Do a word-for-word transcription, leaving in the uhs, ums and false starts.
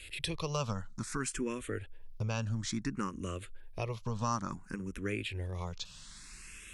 She took a lover, the first who offered, a man whom she did not love, out of bravado and with rage in her heart.